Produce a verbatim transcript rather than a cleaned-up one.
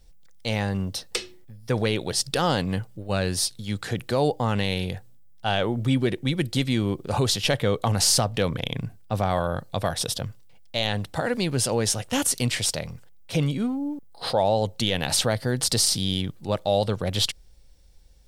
And the way it was done was you could go on a, uh, we would we would give you the hosted checkout on a subdomain of our of our system. And part of me was always like, that's interesting. Can you crawl D N S records to see what all the registered